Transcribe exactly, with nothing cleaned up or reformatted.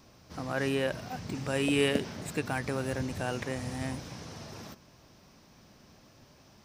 हमारे ये आतिफ भाई ये उसके कांटे वगैरह निकाल रहे हैं।